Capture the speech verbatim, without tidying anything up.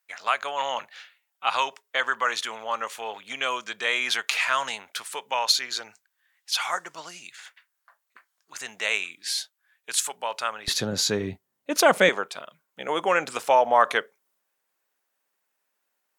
A lot going on. I hope everybody's doing wonderful. You know, the days are counting to football season. It's hard to believe. Within days, it's football time in East Tennessee. It's our favorite time. You know, we're going into the fall market.